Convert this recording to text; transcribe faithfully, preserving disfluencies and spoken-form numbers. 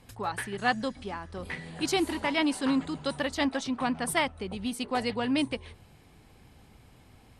quasi raddoppiato. I centri italiani sono in tutto trecentocinquantasette, divisi quasi ugualmente